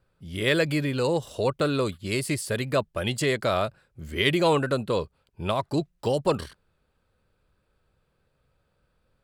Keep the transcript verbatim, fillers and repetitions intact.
ఏలగిరిలో హోటల్లో ఏసీ సరిగ్గా పనిచేయక, వేడిగా ఉండటంతో నాకు కోపం ర్.